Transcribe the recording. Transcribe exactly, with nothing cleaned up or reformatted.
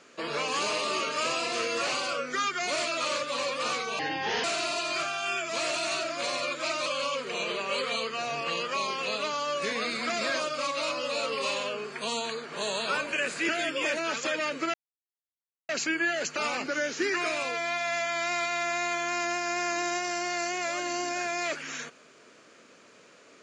Iniesta, Andresito.